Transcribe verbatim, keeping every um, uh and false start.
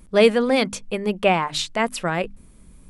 Lay the lint in the gash. That's right.